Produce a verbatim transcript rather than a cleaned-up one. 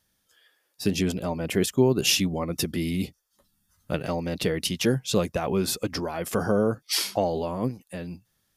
since she was in elementary school that she wanted to be an elementary teacher. So like that was a drive for her all along. And